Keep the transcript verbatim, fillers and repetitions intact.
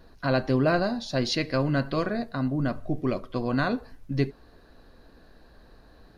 A la teulada s'aixeca una torre amb una cúpula octogonal de